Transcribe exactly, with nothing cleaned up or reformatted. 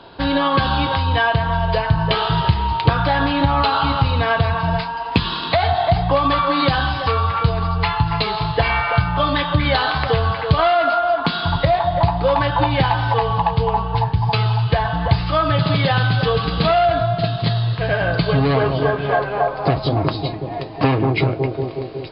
That's awesome.